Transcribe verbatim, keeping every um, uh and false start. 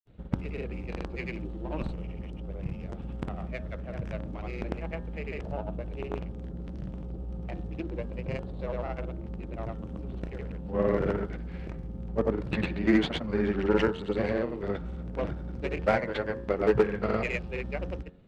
if he lost me, uh, have to have that money, and you have to pay it off, but he, and to do that, they have to sell out of the security. Well, uh, what do you think to use some of these reserves that they have? Uh, well, they banks have about a billion dollars. Yes, they've got to put